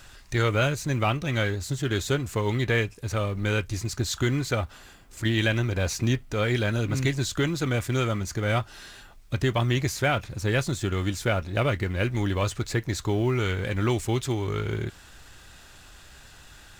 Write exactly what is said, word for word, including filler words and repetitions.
Det har jo været sådan en vandring, og jeg synes jo, det er synd for unge i dag, altså med, at de sådan skal skynde sig, fordi et eller andet med deres snit og et eller andet. Man skal mm. hele skynde sig med at finde ud af, hvad man skal være. Og det er jo bare mega svært. Altså, jeg synes jo, det var vildt svært. Jeg var igennem alt muligt. Jeg var også på teknisk skole, øh, analog foto. Øh,